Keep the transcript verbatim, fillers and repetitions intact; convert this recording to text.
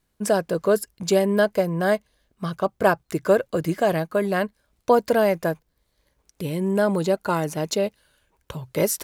जातकच जेन्ना केन्नाय म्हाका प्राप्तीकर अधिकाऱ्यांकडल्यान पत्रां येतात तेन्ना म्हज्या काळजाचे ठोकेच